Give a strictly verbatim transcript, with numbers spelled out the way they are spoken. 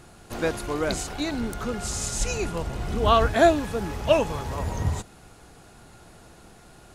Bets for rest. It's inconceivable to our elven overlords.